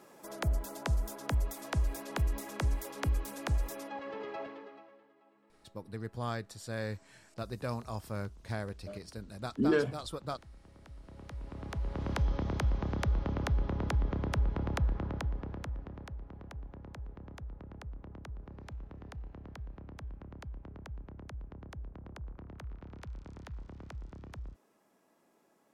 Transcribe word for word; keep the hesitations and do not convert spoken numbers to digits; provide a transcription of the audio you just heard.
They replied to say that they don't offer carer tickets, didn't they? That, that's, yeah. that's what that.